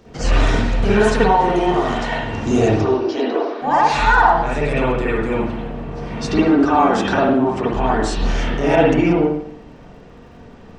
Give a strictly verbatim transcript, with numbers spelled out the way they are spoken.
They must have all been in on it. Yeah, Bill and Kendall. What? How? I think I know what they were doing. Stealing cars, cutting them off for parts. They had a deal.